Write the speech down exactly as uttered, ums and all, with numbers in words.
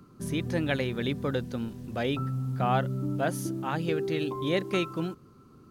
சீற்றங்களை வெளிப்படுத்தும் bike, car, bus ஆகியவற்றில் இயற்கைக்கும்